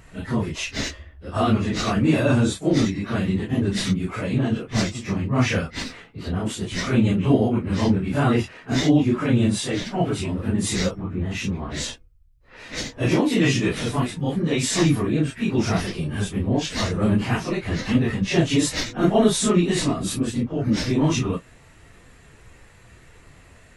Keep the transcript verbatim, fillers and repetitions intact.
Yanukovych. The Parliament in Crimea has formally declared independence from Ukraine and applied to join Russia. It announced that Ukrainian law would no longer be valid and all Ukrainian state property on the peninsula would be nationalised. A joint initiative to fight modern-day slavery and people trafficking has been launched by the Roman Catholic and Anglican churches and one of Sunni Islam's most important theological